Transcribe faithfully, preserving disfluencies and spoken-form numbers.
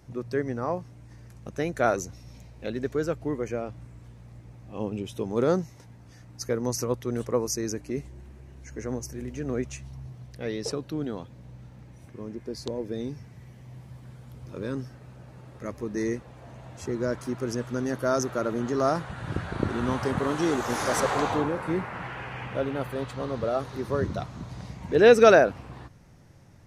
do terminal até em casa. É ali depois da curva já onde eu estou morando. Mas quero mostrar o túnel para vocês aqui. Acho que eu já mostrei ele de noite. Aí esse é o túnel, ó, por onde o pessoal vem, tá vendo? Para poder chegar aqui, por exemplo, na minha casa. O cara vem de lá, ele não tem por onde ir, ele tem que passar pelo túnel aqui, ali na frente, manobrar e voltar. Beleza, galera?